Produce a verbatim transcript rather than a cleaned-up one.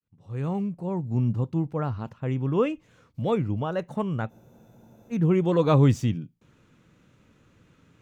ভয়ংকৰ গোন্ধটোৰ পৰা হাত সাৰিবলৈ মই ৰুমাল এখন নাক ধৰিব লগা হৈছিল।